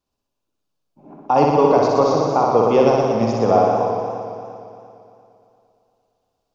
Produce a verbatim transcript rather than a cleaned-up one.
Hay pocas cosas apropiadas en este barco.